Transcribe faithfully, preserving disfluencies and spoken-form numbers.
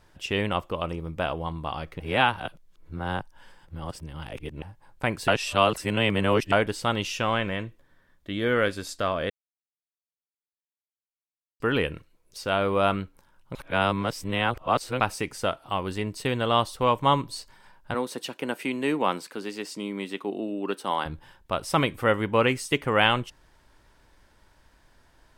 tune. I've got an even better one, but I could hear that. Thanks so Charles. You know, the sun is shining. The Euros have started. Brilliant. So, um, um, now classics that I was into in the last twelve months, and also chucking a few new ones because there's this new music all the time. But something for everybody. Stick around.